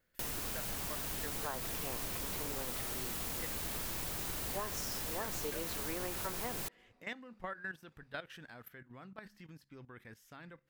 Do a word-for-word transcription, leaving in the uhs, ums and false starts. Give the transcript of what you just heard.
Replied King, continuing to read. Yes, yes, it is really from him. Amblin Partners, the production outfit run by Steven Spielberg, has signed up